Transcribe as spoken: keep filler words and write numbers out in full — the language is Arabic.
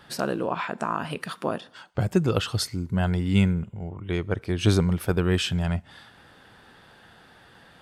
وصل الواحد على هيك أخبار. بعتقد الأشخاص المعنيين واللي بركي جزء من الفيدريشن يعني